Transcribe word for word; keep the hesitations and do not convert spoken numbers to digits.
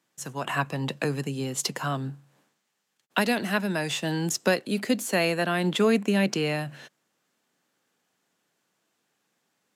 of what happened over the years to come. I don't have emotions, but you could say that I enjoyed the idea